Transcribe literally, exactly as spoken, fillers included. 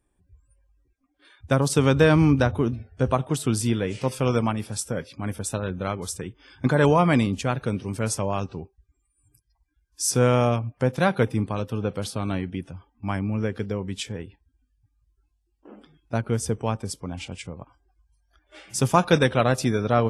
Dar o să vedem de pe parcursul zilei tot felul de manifestări, manifestări ale dragostei, în care oamenii încearcă într-un fel sau altul să petreacă timp alături de persoana iubită, mai mult decât de obicei. Dacă se poate spune așa ceva. Să facă declarații de dragoste